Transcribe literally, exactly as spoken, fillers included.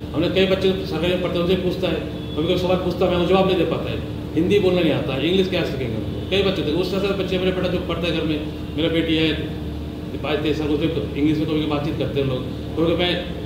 हमने कई बच्चे सरकारी में पढ़ते उनसे पूछता है, कभी कोई सवाल पूछता है मैं जवाब नहीं दे पाता है, हिंदी बोलना नहीं आता, इंग्लिश क्या सीखेंगे उनको। कई बच्चे थे उस तरह से बच्चे मेरे बेटा जो पढ़ता है घर में, मेरा बेटी है बाईस तेईस साल, उससे इंग्लिश में कभी बातचीत करते हैं लोग, क्योंकि मैं